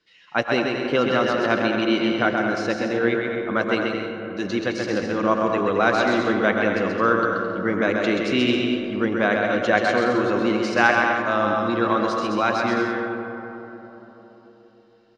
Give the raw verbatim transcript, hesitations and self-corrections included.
I think Caleb Downs is going to have an immediate impact in the secondary. Um, I think the defense is going to build off what they were last year. You bring back Denzel Burke, you bring back J T, you bring back uh, Jack Sorter, who was a leading sack um, leader on this team last year.